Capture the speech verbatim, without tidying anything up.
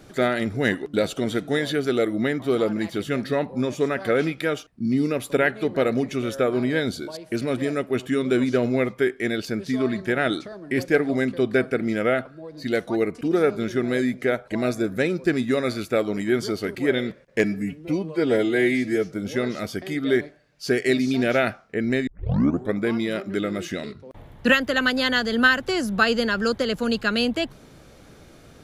está en juego. Las consecuencias del argumento de la administración Trump no son académicas ni un abstracto para muchos estadounidenses. Es más bien una cuestión de vida o muerte en el sentido literal. Este argumento determinará si la cobertura de atención médica que más de veinte millones de estadounidenses requieren en virtud de la ley de atención asequible se eliminará en medio de la pandemia de la nación. Durante la mañana del martes, Biden habló telefónicamente